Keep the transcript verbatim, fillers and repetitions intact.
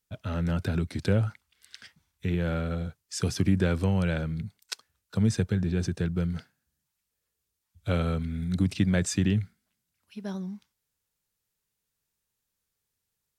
un interlocuteur. Et euh, sur celui d'avant, la, comment il s'appelle déjà cet album euh, Good Kid, Mad City. Oui, pardon.